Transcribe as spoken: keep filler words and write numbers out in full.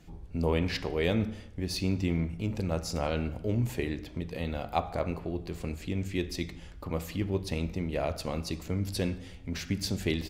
neuen Steuern. Wir sind im internationalen Umfeld mit einer Abgabenquote von vierundvierzig Komma vier Prozent im Jahr zweitausendfünfzehn im Spitzenfeld